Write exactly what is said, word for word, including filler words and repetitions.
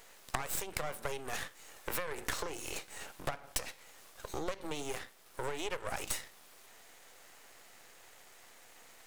I think I've been uh, very clear, but uh, let me reiterate